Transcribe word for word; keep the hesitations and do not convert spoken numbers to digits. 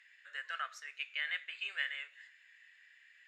देता हूँ आपसे कि कहने पे ही मैंने